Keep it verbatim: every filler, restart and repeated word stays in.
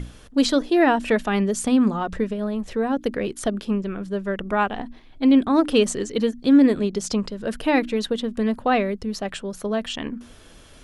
We shall hereafter find the same law prevailing throughout the great subkingdom of the vertebrata, and in all cases it is eminently distinctive of characters which have been acquired through sexual selection.